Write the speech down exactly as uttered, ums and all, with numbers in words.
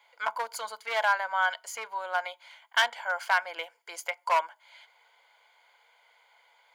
Mä kutsun sut vierailemaan sivuillani and her family piste com.